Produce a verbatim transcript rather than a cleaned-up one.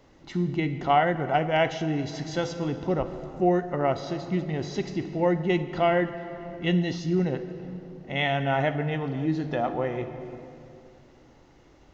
two gig card, but I've actually successfully put a four or a excuse me a sixty-four gig card in this unit, and I have been able to use it that way.